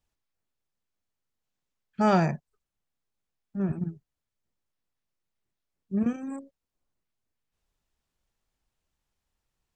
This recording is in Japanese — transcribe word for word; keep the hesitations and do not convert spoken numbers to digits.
はい。うん、うん。うーん。